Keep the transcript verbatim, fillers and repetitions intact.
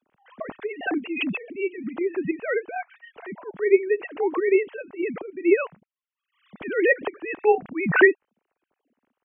Our space adaptation technique is to use these artifacts by incorporating the temporal gradients of the input video. In our next example, we create